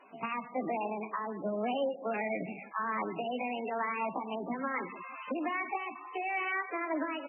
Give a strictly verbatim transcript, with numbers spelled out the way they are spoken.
Pastor Brandon, a great word on David and Goliath. I mean, come on. You brought that spear out, and I was like,